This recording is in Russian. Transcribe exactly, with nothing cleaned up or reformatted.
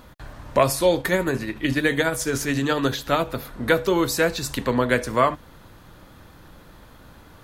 Посол Кеннеди и делегация Соединенных Штатов готовы всячески помогать вам